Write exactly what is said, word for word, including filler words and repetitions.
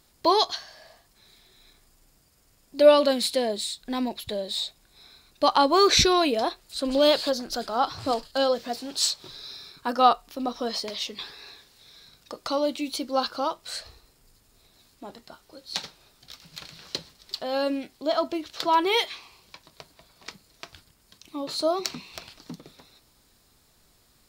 But they're all downstairs and I'm upstairs. But I will show you some late presents I got. Well, early presents I got for my PlayStation. Got Call of Duty Black Ops. Might be backwards. Um, Little Big Planet. Also.